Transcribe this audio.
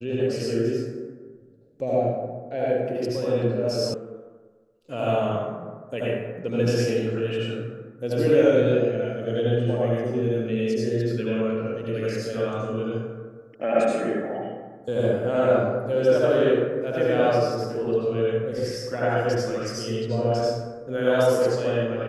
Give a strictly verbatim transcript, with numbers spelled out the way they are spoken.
Virginia series, but I explained it as um, like the missing information. It's weird that like, like, I didn't want to include it in the main series, but they wanted to make it like a spin-off movie. That's pretty cool. Yeah, um, it was definitely, I think Alice is the coolest movie. It's graphics and like schemes wise. And then I also explained like